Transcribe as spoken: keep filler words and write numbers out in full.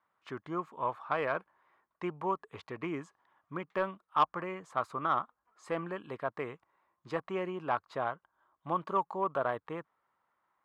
ᱪᱩᱴᱤᱭᱩᱵᱽ of higher Tibet studies ᱢᱤᱫᱴᱟᱝ ᱟᱯᱲᱮ ᱥᱟᱥᱚᱱᱟᱜ ᱥᱮᱢᱞᱮᱫ ᱞᱮᱠᱟᱛᱮ ᱡᱟᱹᱛᱤᱭᱟᱹᱨᱤ ᱞᱟᱠᱪᱟᱨ ᱢᱚᱱᱛᱨᱚᱠ ᱫᱟᱨᱟᱭᱛᱮ